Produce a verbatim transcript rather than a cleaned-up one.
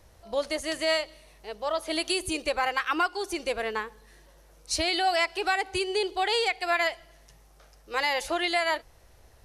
বলতেছে যে বড় ছেলেকেই চিনতে পারে না, আমাকেও চিনতে পারে না। সেই লোক একেবারে তিন দিন পরেই একেবারে মানে শরীরের